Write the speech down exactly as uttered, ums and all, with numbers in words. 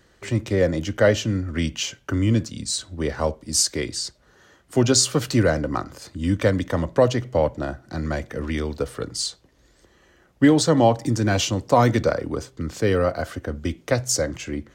care and education reach communities where help is scarce. For just fifty rand a month, you can become a project partner and make a real difference. We also marked International Tiger Day with Panthera Africa Big Cat Sanctuary